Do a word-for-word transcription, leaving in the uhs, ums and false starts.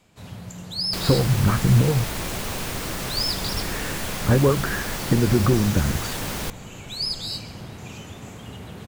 So nothing more. I woke in the Dragoon barracks.